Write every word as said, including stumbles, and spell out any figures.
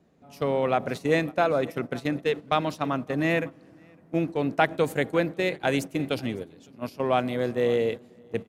ha dicho la presidenta, lo ha dicho el presidente, vamos a mantener un contacto frecuente a distintos niveles, no solo a nivel de, de